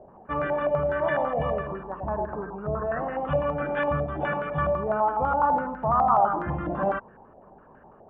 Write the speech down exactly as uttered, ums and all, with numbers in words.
يا ظالم فاضي